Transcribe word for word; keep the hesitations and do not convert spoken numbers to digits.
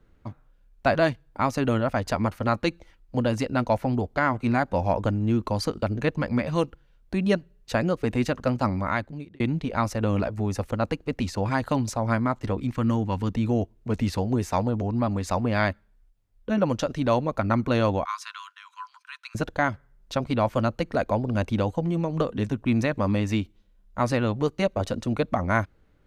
Tại đây, Outsider đã phải chạm mặt Fnatic, một đại diện đang có phong độ cao khi live của họ gần như có sự gắn kết mạnh mẽ hơn. Tuy nhiên, trái ngược với thế trận căng thẳng mà ai cũng nghĩ đến thì Outsider lại vùi dập Fnatic với tỷ số hai không sau hai map thi đấu Inferno và Vertigo với tỷ số mười sáu mười bốn và mười sáu mười hai. Đây là một trận thi đấu mà cả năm player của Outsider đều có một rating rất cao. Trong khi đó Fnatic lại có một ngày thi đấu không như mong đợi đến từ Crimz và Meiji. Outsider bước tiếp vào trận chung kết bảng A.